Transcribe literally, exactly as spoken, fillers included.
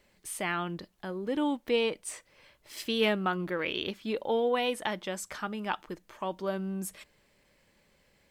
sound a little bit fear-mongery, if you always are just coming up with problems,